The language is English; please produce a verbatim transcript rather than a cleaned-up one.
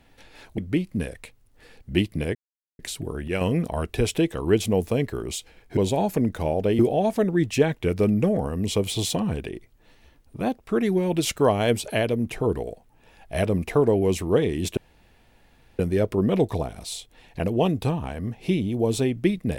Beatnik. Beatniks were young, artistic, original thinkers who was often called a who often rejected the norms of society. That pretty well describes Adam Turtle. Adam Turtle was raised in the upper middle class, and at one time he was a beatnik.